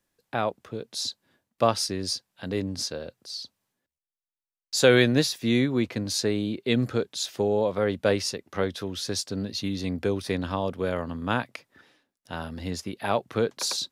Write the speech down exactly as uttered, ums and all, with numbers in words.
outputs, buses, and inserts. So in this view, we can see inputs for a very basic Pro Tools system that's using built-in hardware on a Mac. Um, here's the outputs.